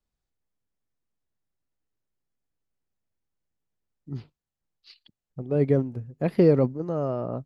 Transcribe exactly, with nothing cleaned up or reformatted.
والله جامدة يا أخي، ربنا